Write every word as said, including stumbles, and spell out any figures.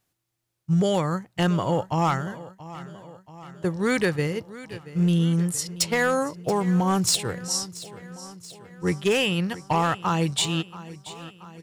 Mor, M O R, the root of it means terror or monstrous. Regain, R I G